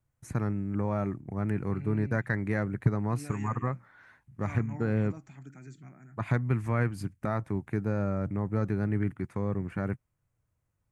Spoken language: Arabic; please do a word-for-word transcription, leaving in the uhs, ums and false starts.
مثلا اللي هو المغني الأردني ده امم. كان جه قبل كده مصر لا مرة. يعني. اه ان بحب هو حضرت حفله عزيز مرقه انا. بحب الفايبز بتاعته وكده، ان هو بيقعد يغني بالجيتار ومش عارف